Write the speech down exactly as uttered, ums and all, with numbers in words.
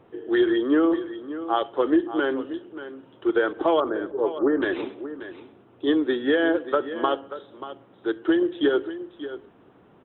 we renew our commitment to the empowerment of women in the year that marks the twentieth